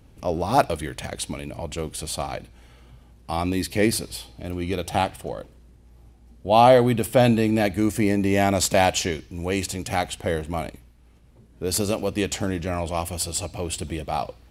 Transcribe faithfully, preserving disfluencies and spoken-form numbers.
a lot of your tax money, all jokes aside, on these cases, and we get attacked for it. Why are we defending that goofy Indiana statute and wasting taxpayers' money? This isn't what the Attorney General's office is supposed to be about.